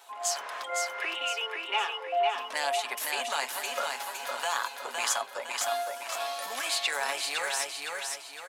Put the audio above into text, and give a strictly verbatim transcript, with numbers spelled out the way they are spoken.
Now, if she could feed my husband, that would be something. Moisturize yours.